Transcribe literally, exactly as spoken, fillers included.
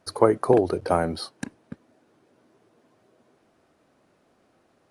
It's quite cold at times.